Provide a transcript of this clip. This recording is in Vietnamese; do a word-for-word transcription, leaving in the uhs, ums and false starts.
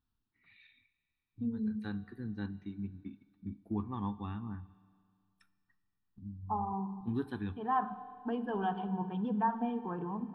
Nhưng mà dần Ừ. dần cứ dần dần thì mình bị bị cuốn vào nó quá mà Ờ, ừm, không dứt ra được. thế là bây giờ là thành một cái niềm đam mê của ấy đúng không?